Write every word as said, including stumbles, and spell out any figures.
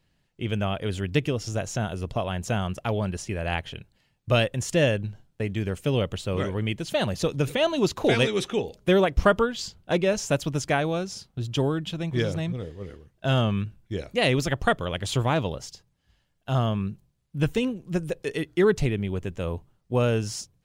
Even though it was ridiculous as that sound, as the plotline sounds, I wanted to see that action. But instead, they do their filler episode right. where we meet this family. So the family was cool. Family they, was cool. They were like preppers, I guess. That's what this guy was. It was George, I think was yeah, his name. Whatever, whatever. Um, yeah. Yeah, he was like a prepper, like a survivalist. Um, the thing that, that it irritated me with it, though, was